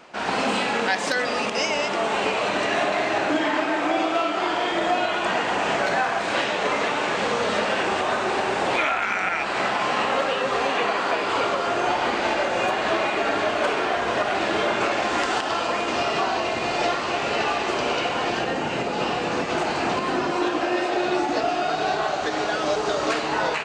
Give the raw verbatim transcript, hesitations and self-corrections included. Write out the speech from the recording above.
I certainly did.